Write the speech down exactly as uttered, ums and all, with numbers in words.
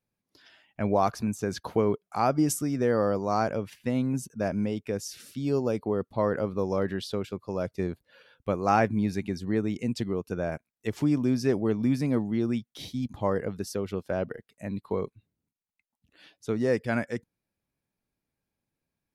And Waxman says, quote, obviously, there are a lot of things that make us feel like we're part of the larger social collective, but live music is really integral to that. If we lose it, we're losing a really key part of the social fabric, end quote. So, yeah, it kind of...